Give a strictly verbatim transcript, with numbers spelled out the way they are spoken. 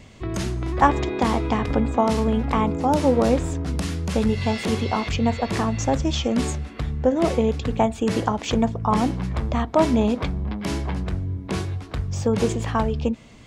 After that, tap on following and followers. Then you can see the option of account suggestions. Below it, you can see the option of on. Tap on it. So this is how you can